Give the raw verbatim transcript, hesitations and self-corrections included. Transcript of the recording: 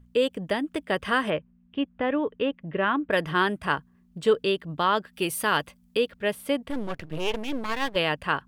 एक दंतकथा है कि तरु एक ग्राम प्रधान था जो एक बाघ के साथ एक प्रसिद्ध मुठभेड़ में मारा गया था।